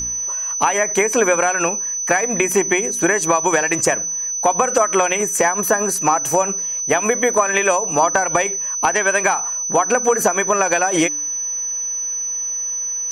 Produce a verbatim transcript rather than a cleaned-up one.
ఆయా కేసుల వివరాలను క్రైమ్ డీసీపీ సురేష్ బాబు వెల్లడించారు. కొబ్బరి తోటలోని శాంసంగ్ స్మార్ట్ ఫోన్, ఎంవిపి కాలనీలో మోటార్ బైక్, అదేవిధంగా వడ్లపూడి సమీపంలో గల